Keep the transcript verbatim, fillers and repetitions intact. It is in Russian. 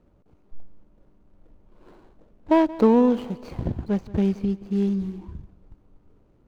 Продолжить воспроизведение.